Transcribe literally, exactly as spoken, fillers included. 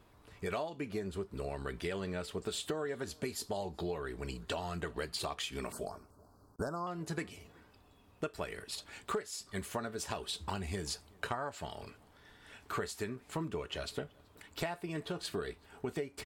It all begins with Norm regaling us with the story of his baseball glory when he donned a Red Sox uniform. Then on to the game. The players. Chris in front of his house on his car phone. Kristen from Dorchester. Kathy in Tewksbury with a